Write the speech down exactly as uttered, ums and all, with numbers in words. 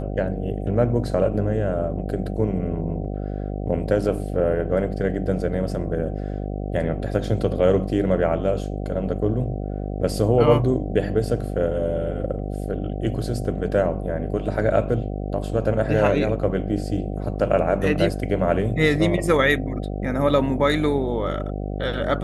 يعني الماك بوكس على قد ما هي ممكن تكون ممتازة في جوانب كتيرة جدا، زي ان هي مثلا ب... يعني ما بتحتاجش انت تغيره كتير، ما بيعلقش والكلام ده كله. بس هو اه. برضو بيحبسك في في الايكو سيستم بتاعه. يعني كل حاجة ابل ما تعرفش بقى تعمل اي دي حاجة ليها حقيقة. علاقة بالبي سي، حتى الالعاب لو هي انت عايز دي تجيم عليه هي دي ميزة صعب. وعيب برضه. يعني هو لو موبايله آه، آه،